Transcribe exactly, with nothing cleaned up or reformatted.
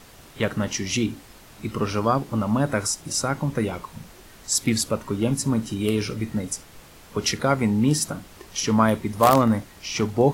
як на чужі, і проживав у наметах з Ісаком та Яковом, співспадкоємцями тієї ж обітниці. Бо чекав він міста, що має підвалини, що Бог